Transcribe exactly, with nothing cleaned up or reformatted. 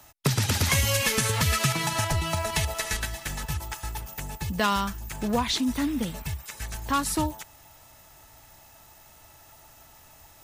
دا واشنگتن دی. تاسو